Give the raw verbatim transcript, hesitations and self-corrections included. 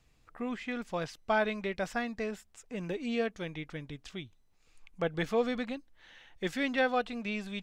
crucial for aspiring data scientists in the year twenty twenty-three. But before we begin, if you enjoy watching these videos,